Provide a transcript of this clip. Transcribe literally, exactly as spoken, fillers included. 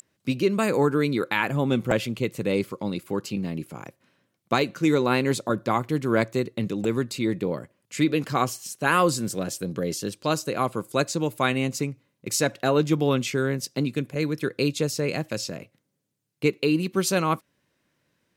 Begin by ordering your at-home impression kit today for only fourteen ninety-five. Byte Clear aligners are doctor-directed and delivered to your door. Treatment costs thousands less than braces, plus they offer flexible financing, accept eligible insurance, and you can pay with your H S A F S A. Get eighty percent off.